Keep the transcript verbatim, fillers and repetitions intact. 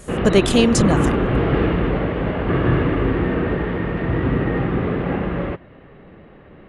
but they came to nothing.